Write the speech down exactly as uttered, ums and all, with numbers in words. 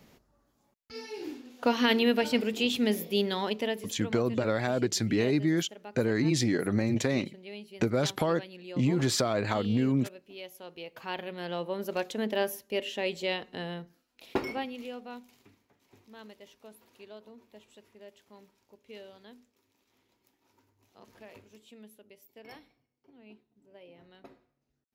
Kochani, my właśnie wróciliśmy z Dino i teraz jest to build better habits and behaviors that are easier to maintain. The best part, you decide how new... Wypiję sobie karmelową. Zobaczymy teraz, pierwsza idzie y, waniliowa. Mamy też kostki lodu, też przed chwileczką kupione. Ok, wrzucimy sobie style, no i wlejemy.